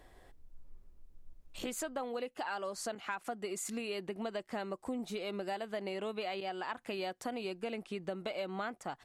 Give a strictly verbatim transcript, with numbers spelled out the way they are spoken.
xiisadan weli ka aloosan xaafadda Islii ee degmada Kamakunji ee magaalada Nairobi ayaa la arkayaa tan iyo galinkii dambe ee maanta